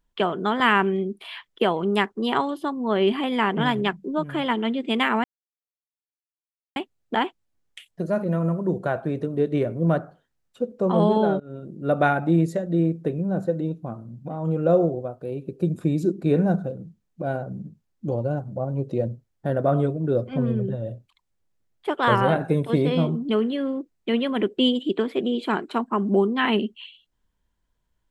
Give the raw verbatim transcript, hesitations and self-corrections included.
kiểu nó là kiểu nhạc nhẽo xong rồi hay là Ừ. nó là nhạc nước Ừ. hay là nó như thế nào ấy. Đấy. Thực ra thì nó nó có đủ cả tùy từng địa điểm, nhưng mà trước tôi muốn biết là Ồ. là bà đi sẽ đi tính là sẽ đi khoảng bao nhiêu lâu, và cái cái kinh phí dự kiến là phải bà bỏ ra khoảng bao nhiêu tiền, hay là bao nhiêu cũng được không thành vấn ừm, đề, Chắc có giới là hạn kinh tôi phí sẽ, không? nếu như nếu như mà được đi thì tôi sẽ đi chọn trong vòng bốn ngày.